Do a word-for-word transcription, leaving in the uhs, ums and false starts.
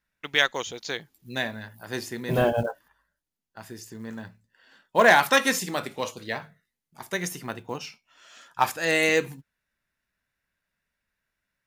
Ολυμπιακός, έτσι. Ναι, ναι, αυτή τη στιγμή ναι. ναι. Αυτή τη στιγμή, ναι. Ωραία, αυτά και στοιχηματικός, παιδιά. Αυτά και στοιχηματικός. Αυτά, ε...